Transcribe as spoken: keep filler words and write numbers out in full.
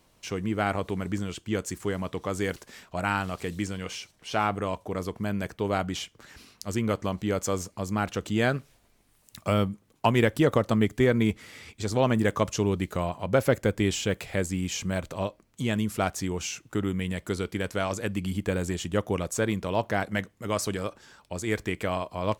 hogy mi várható, mert bizonyos piaci folyamatok azért, ha ráállnak egy bizonyos sávra, akkor azok mennek tovább is. Az ingatlan piac az, az már csak ilyen. Amire ki akartam még térni, és ez valamennyire kapcsolódik a, a befektetésekhez is, mert a ilyen inflációs körülmények között, illetve az eddigi hitelezési gyakorlat szerint a lakás, meg, meg az, hogy a, az értéke a, a